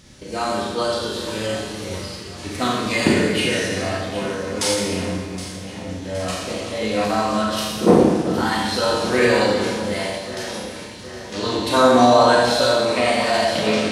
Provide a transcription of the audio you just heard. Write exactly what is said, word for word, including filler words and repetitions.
God has blessed us with to come together and share God's word with you. And uh, I can't tell you how much I'm so thrilled that uh, the little turmoil that stuff we had last week